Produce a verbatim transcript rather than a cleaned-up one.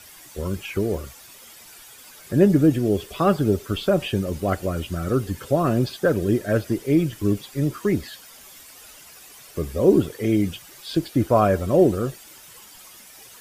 weren't sure. An individual's positive perception of Black Lives Matter declined steadily as the age groups increased. For those aged sixty-five and older,